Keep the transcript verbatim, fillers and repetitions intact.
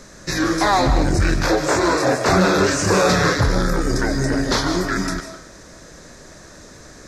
album.